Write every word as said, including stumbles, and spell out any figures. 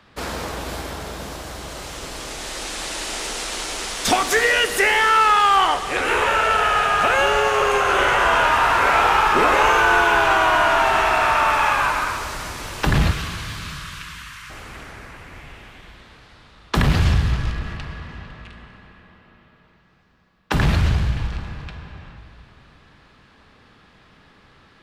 突入せよ。